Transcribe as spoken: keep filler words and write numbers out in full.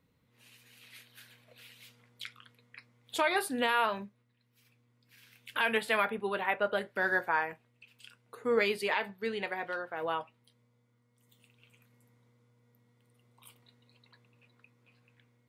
So I guess now I understand why people would hype up like BurgerFi. Crazy. I've really never had BurgerFi. Wow.